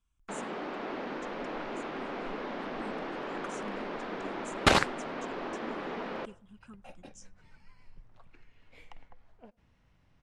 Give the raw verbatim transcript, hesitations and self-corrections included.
Given her confidence.